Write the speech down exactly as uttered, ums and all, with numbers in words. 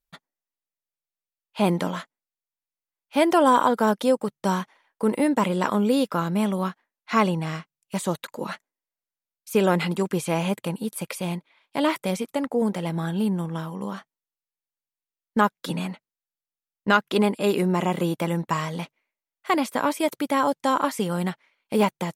Hentola. Hentolaa alkaa kiukuttaa, kun ympärillä on liikaa melua, hälinää ja sotkua. Silloin hän jupisee hetken itsekseen ja lähtee sitten kuuntelemaan linnunlaulua. Nakkinen. Nakkinen ei ymmärrä riitelyn päälle. Hänestä asiat pitää ottaa asioina ja jättää